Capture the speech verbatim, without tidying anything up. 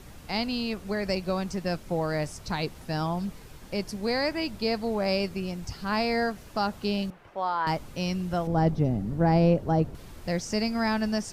any where they go into the forest type film, it's where they give away the entire fucking plot in the legend, right? Like, they're sitting around in this